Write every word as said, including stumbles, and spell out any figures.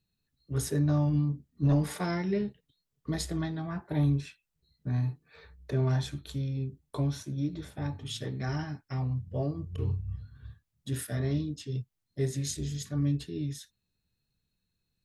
Você não não falha, mas também não aprende, né. Então eu acho que conseguir de fato chegar a um ponto diferente, existe justamente isso.